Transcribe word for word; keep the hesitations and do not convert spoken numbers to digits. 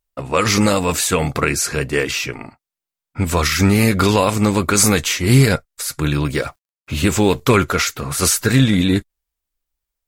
важна во всем происходящем». «Важнее главного казначея?» — вспылил я. «Его только что застрелили».